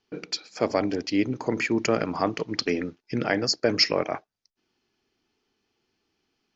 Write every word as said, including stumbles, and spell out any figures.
verwandelt jeden Computer im Handumdrehen in eine Spamschleuder.